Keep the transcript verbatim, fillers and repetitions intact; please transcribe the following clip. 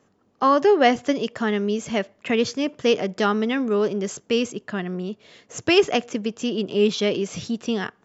Although Western economies have traditionally played a dominant role in the space economy space activity in Asia is heating up